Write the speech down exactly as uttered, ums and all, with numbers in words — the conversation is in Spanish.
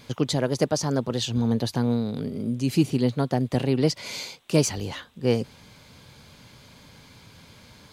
escuchar, o que esté pasando por esos momentos tan difíciles, no tan terribles, que hay salida, que